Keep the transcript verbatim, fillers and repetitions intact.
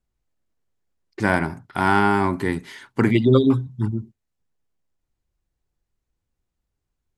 Claro, ah, ok. Porque yo, ujú.